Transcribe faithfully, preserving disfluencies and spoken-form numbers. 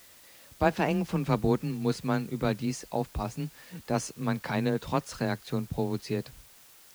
Bei Verhängen von Verboten muss man überdies aufpassen, dass man keine Trotzreaktion provoziert.